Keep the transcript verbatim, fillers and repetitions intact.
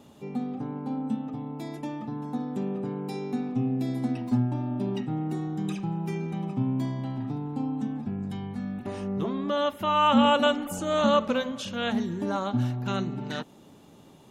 Non mi fa lanza prancella, canna